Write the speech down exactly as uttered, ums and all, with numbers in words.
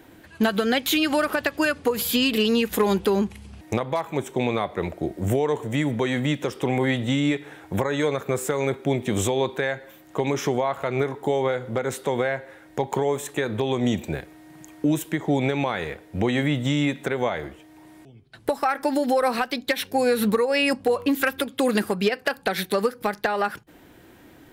На Донеччині ворог атакує по всій лінії фронту. На Бахмутському напрямку ворог вів бойові та штурмові дії в районах населених пунктів Золоте, Комишуваха, Ниркове, Берестове, Покровське, Доломітне. Успіху немає, бойові дії тривають. По Харкову ворог гатить тяжкою зброєю по інфраструктурних об'єктах та житлових кварталах.